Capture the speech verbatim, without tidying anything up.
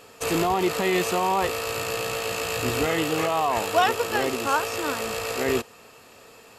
To ninety P S I, he's ready to roll. What have those parts nine? Ready.